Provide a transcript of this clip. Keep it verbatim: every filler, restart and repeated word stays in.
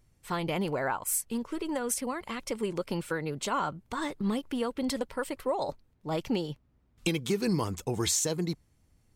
find anywhere else, including those who aren't actively looking for a new job, but might be open to the perfect role, like me. In a given month, over seventy